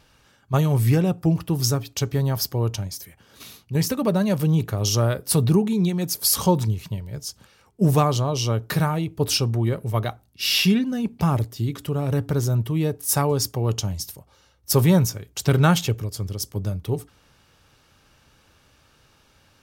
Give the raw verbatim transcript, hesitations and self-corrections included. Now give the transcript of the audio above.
mają wiele punktów zaczepienia w społeczeństwie. No i z tego badania wynika, że co drugi Niemiec wschodnich Niemiec uważa, że kraj potrzebuje, uwaga, silnej partii, która reprezentuje całe społeczeństwo. Co więcej, czternaście procent respondentów